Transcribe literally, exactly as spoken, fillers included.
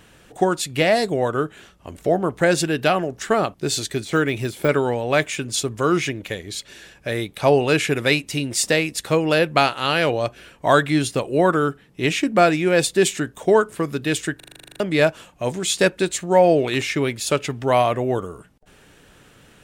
Court's gag order on former President Donald Trump. This is concerning his federal election subversion case. A coalition of eighteen states, co-led by Iowa, argues the order issued by the U S District Court for the District of Columbia overstepped its role issuing such a broad order.